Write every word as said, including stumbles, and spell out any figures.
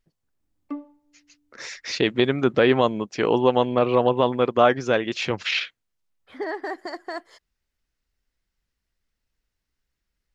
Şey benim de dayım anlatıyor. O zamanlar Ramazanları daha güzel geçiyormuş.